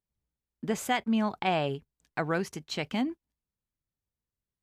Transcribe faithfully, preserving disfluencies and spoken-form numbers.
The set meal A, a roasted chicken.